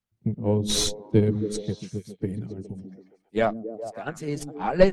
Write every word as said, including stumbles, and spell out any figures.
aus dem Sketches Pain Album. Ja, das Ganze ist alles